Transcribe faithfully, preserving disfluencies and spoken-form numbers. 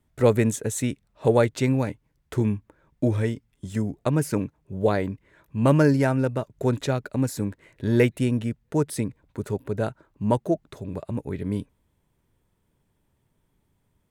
Province ꯑꯁꯤ ꯍꯋꯥꯏ ꯆꯦꯡꯋꯥꯏ, ꯊꯨꯝ, ꯎꯍꯩ, ꯌꯨ, ꯑꯃꯁꯨꯡ ꯋꯥꯏꯟ, ꯃꯃꯜ ꯌꯥꯝꯂꯕ ꯀꯣꯟꯆꯥꯛ ꯑꯃꯁꯨꯡ ꯂꯩꯇꯦꯡꯒꯤ ꯄꯣꯠꯁꯤꯡ ꯄꯨꯊꯣꯛꯄꯗ ꯃꯀꯣꯛ ꯊꯣꯡꯕ ꯑꯃ ꯑꯣꯏꯔꯝꯃꯤ꯫